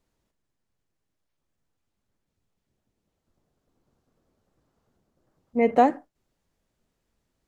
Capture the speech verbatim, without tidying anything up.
¿Neta?